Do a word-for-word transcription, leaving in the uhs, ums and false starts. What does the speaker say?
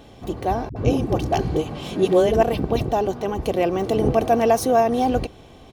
es importante y poder dar respuesta a los temas que realmente le importan a la ciudadanía es lo que